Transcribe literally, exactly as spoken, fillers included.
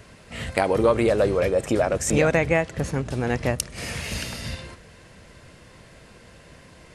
Gábor Gabriella, jó reggelt kívánok, szia! Jó reggelt, köszöntöm Önöket!